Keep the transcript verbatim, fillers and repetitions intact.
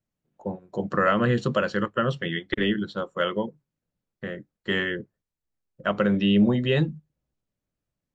con, con programas y esto para hacer los planos me iba increíble. O sea, fue algo que, que aprendí muy bien